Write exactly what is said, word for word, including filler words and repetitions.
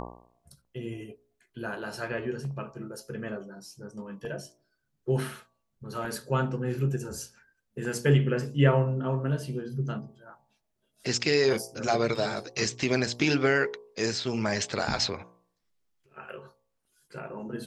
eh, la, la saga de Jurassic Park, pero las primeras, las, las noventeras. Uf, no sabes cuánto me disfruté esas, esas películas y aún, aún me las sigo disfrutando. O sea, Es que las, las la repito. verdad, Steven Spielberg es un maestrazo. Claro, claro, hombre,